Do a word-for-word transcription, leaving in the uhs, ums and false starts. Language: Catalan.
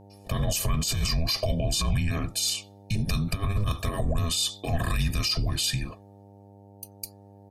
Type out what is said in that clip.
Tant els francesos com els aliats intentaren atraure's al rei de Suècia.